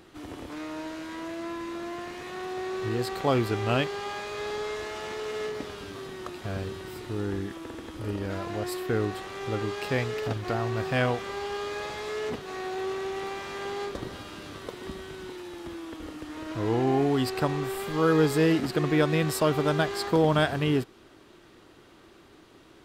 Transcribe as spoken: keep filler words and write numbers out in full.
He is closing, mate. Okay, through the uh, Westfield little kink and down the hill. Oh, he's come through, is he? He's going to be on the inside for the next corner, and he is